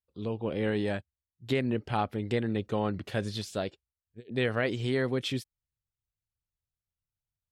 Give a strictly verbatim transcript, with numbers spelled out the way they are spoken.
local area, getting it popping, getting it going, because it's just like they're right here, which is